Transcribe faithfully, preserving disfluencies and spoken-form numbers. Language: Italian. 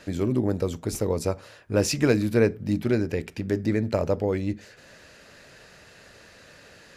Mi sono documentato su questa cosa, la sigla di True, di True Detective è diventata poi